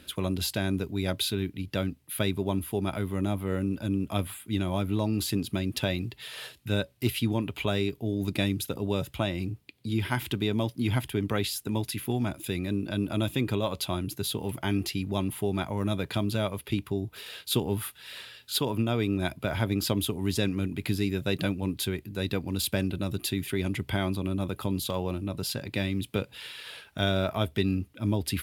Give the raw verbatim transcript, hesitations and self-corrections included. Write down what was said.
will understand that we absolutely don't favour one format over another, and, and I've you know I've long since maintained that if you want to play all the games that are worth playing, you have to be a multi, you have to embrace the multi-format thing, and, and and I think a lot of times the sort of anti one format or another comes out of people sort of sort of knowing that, but having some sort of resentment because either they don't want to they don't want to spend another two three hundred pounds on another console and another set of games. But uh, I've been a multi